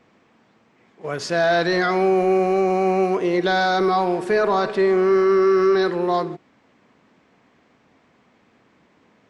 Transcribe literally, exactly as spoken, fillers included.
وسارعوا إلى مغفرة من ربكم